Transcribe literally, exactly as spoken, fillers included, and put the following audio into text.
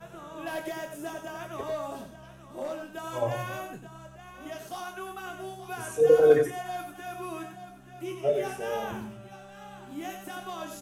لگت زدن و هل دادن. یه خانوممون بردم گرفته بود دیدی یا نه؟ یه تماش